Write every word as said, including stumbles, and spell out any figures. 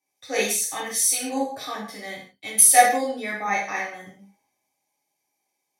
place on a single continent and several nearby islands.